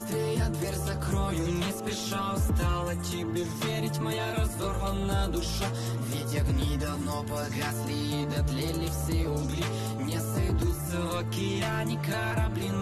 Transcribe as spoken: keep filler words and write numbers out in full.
Я дверь закрою, не спеша, устала тебе верить, моя разорвана душа. Ведь огни давно погасли и дотлели все угли, не сойдутся в океане корабли.